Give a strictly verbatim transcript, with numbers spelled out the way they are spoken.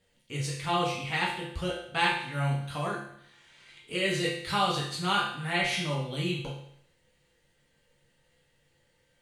Is it because you have to put back your own cart? Is it because it's not National Label